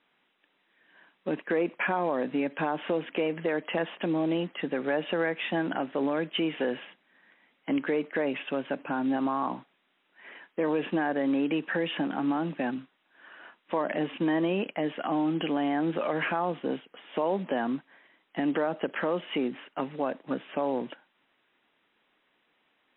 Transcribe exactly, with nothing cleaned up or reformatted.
With great power, the apostles gave their testimony to the resurrection of the Lord Jesus, and great grace was upon them all. There was not a needy person among them, for as many as owned lands or houses sold them and brought the proceeds of what was sold.